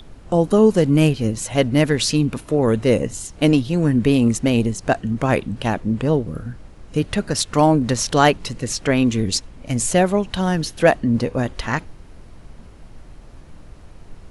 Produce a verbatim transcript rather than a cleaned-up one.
Although the natives had never seen before this any human beings made as Button-Bright and Cap'n Bill were, they took a strong dislike to the strangers and several times threatened to attack